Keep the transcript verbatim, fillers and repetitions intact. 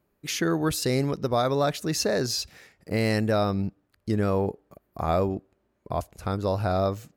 make sure we're saying what the Bible actually says. And, um, you know, I oftentimes I'll have